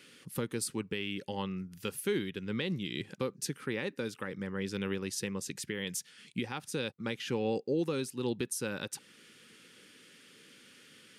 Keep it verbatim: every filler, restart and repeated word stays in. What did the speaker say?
focus would be on the food and the menu. But to create those great memories and a really seamless experience, you have to make sure all those little bits are... are t-